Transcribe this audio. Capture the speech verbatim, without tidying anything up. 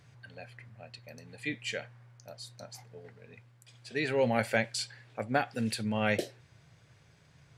and left and right again in the future. That's, that's all really. So these are all my effects. I've mapped them to my